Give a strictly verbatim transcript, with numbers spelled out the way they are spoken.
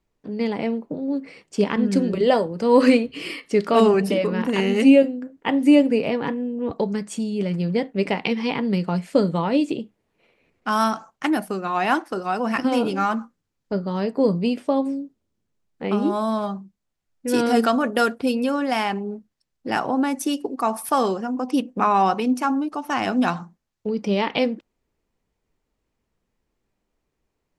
Nên là em cũng chỉ ăn chung với Ừ. lẩu thôi. Chứ Ờ còn chị để mà cũng ăn thế. riêng, ăn riêng thì em ăn omachi là nhiều nhất. Với cả em hay ăn mấy gói phở gói ấy chị. Ờ, ăn ở phở gói á, phở gói của hãng gì thì Ờ, ngon? phở gói của Vifong. Đấy. Ờ, chị thấy có Vâng. một đợt hình như là là Omachi cũng có phở xong có thịt bò ở bên trong ấy, có phải không nhở? Ui thế à, em